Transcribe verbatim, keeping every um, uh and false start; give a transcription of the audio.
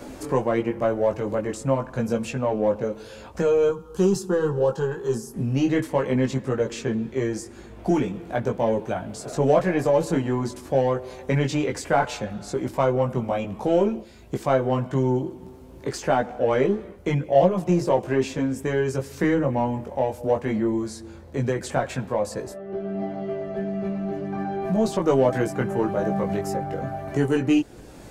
provided by water, but it's not consumption of water. The place where water is needed for energy production is cooling at the power plants. So water is also used for energy extraction. So if I want to mine coal, if I want to extract oil, in all of these operations, there is a fair amount of water use in the extraction process. Most of the water is controlled by the public sector. There will be